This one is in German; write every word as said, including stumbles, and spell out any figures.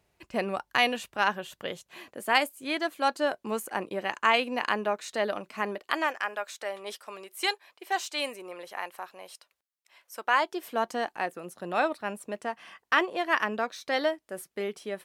der nur eine Sprache spricht. Das heißt, jede Flotte muss an ihre eigene Andockstelle und kann mit anderen Andockstellen nicht kommunizieren, die verstehen sie nämlich einfach nicht. Sobald die Flotte, also unsere Neurotransmitter, an ihrer Andockstelle, das Bild hier